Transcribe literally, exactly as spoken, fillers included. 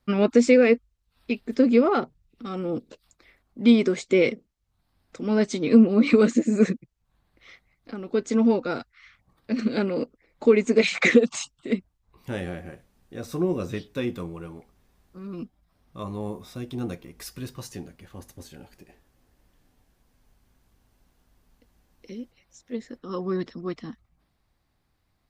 あの私が行くときは、あの、リードして、友達に有無を言わせず、あの、こっちの方が、あの、効率がいいからって言って。はいはいはい。いや、その方が絶対いいと思う、俺も。うん。あの、最近なんだっけ、エクスプレスパスって言うんだっけ、ファーストパスじゃなくて。え、エクスプレス、あ、覚えて、覚えてない。